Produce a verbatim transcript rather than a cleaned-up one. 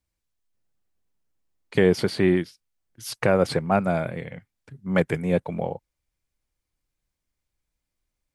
que ese sí, s- cada semana eh, me tenía como,